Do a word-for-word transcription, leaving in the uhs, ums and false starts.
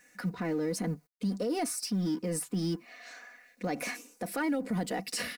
compilers, and the A S T is the like the final project